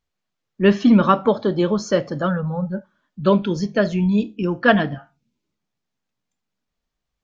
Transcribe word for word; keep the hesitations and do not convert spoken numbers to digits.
Le film rapporte de recettes dans le monde, dont aux États-Unis et au Canada.